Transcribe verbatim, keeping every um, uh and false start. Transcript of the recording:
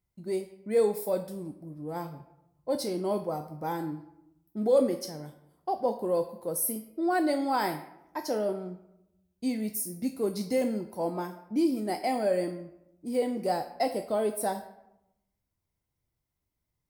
igwe rie ụfọdụ urukpuru ahụ. O chere na ọ bụ abụba anụ. Mgbe o mechara, ọ kpọkuru ọkụkọ sị, "Nwanne m nwaanyị, achọrọ m iritu, biko jide m nke ọma n'ihi na enwere m ihe m ga-ekekọrịta